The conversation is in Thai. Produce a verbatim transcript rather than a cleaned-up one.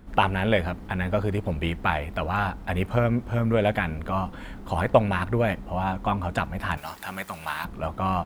ตามนั้นเลยครับอันนั้นก็คือที่ผมบีบไปแต่ว่าอันนี้เพิ่มเพิ่มด้วยแล้วกันก็ขอให้ตรงมาร์กด้วยเพราะว่ากล้องเขาจับไม่ทันเนาะถ้าไม่ตรงมาร์กแล้วก็